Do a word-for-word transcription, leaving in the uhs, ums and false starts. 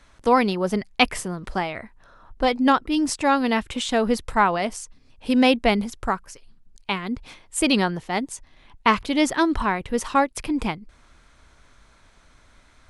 Thorny was an excellent player, but not being strong enough to show his prowess, he made Ben his proxy, and, sitting on the fence, acted as umpire to his heart's content.